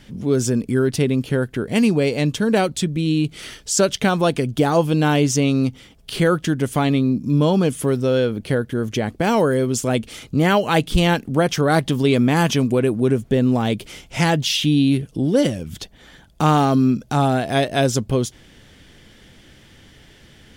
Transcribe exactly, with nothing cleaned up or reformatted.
was an irritating character anyway, and turned out to be such kind of like a galvanizing, character-defining moment for the character of Jack Bauer. It was like, now I can't retroactively imagine what it would have been like had she lived, um, uh, as opposed